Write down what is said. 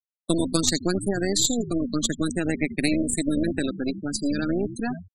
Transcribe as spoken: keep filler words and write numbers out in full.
Como consecuencia de eso, como consecuencia de que creemos firmemente lo que dijo la señora ministra,